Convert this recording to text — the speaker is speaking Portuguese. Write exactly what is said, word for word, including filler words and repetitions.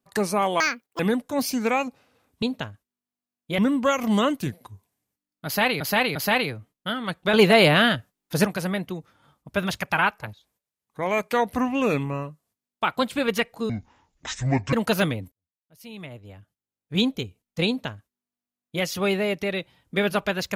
casal lá. É mesmo considerado... Pinta. É mesmo bem romântico. A sério? A sério? A sério? Ah, mas que bela ideia, ah? Fazer um casamento ao pé de umas cataratas. Qual é que é o problema? Pá, quantos bêbados é que... Costuma ter um casamento? Assim, em média. vinte? trinta? E essa boa ideia ter bêbados ao pé das cataratas?